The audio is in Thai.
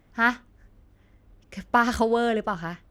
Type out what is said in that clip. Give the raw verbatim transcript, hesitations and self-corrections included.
ฮะป้าเขาเวอร์หรือเปล่าคะ